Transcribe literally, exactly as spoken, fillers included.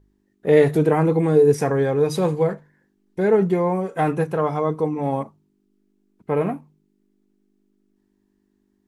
Eh, estoy trabajando como desarrollador de software, pero yo antes trabajaba como, ¿perdona?